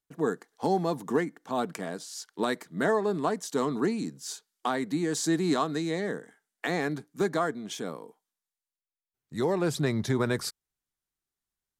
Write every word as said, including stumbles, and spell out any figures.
Network, home of great podcasts like Marilyn Lightstone Reads, Idea City on the Air, and The Garden Show. You're listening to an ex-